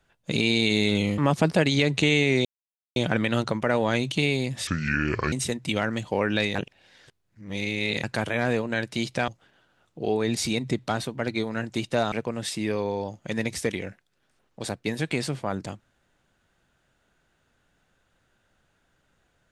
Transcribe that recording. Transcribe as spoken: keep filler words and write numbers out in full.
Y más faltaría que, eh, al menos acá en Paraguay, que se llegue a incentivar mejor la, idea- eh, la carrera de un artista o el siguiente paso para que un artista sea reconocido en el exterior. O sea, pienso que eso falta.